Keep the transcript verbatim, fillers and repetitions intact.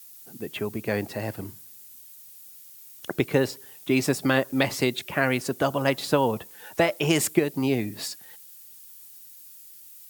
that you'll be going to heaven. Because Jesus' ma- message carries a double-edged sword. There is good news.